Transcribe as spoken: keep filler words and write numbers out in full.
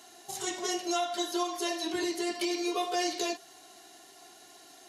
Fragmenten, Aggression, Sensibilität gegenüber Fähigkeit.